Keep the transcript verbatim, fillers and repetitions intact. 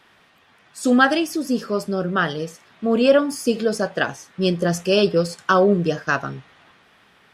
Su madre y sus hijos normales murieron siglos atrás, mientras que ellos aún viajaban.